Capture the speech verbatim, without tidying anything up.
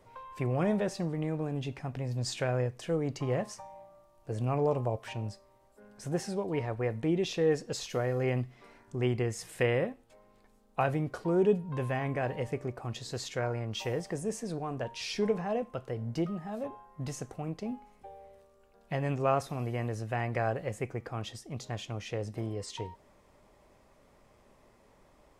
If you want to invest in renewable energy companies in Australia through E T Fs, there's not a lot of options. So this is what we have. We have BetaShares Australian Leaders Fair. I've included the Vanguard Ethically Conscious Australian shares because this is one that should have had it, but they didn't have it. Disappointing. And then the last one on the end is the Vanguard Ethically Conscious International Shares V E S G.